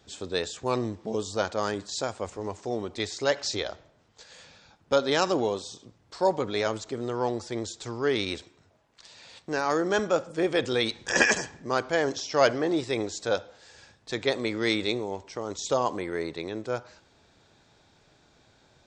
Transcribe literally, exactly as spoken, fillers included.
for this. One was that I suffer from a form of dyslexia, but the other was probably I was given the wrong things to read. Now, I remember vividly my parents tried many things to to get me reading or try and start me reading, and uh,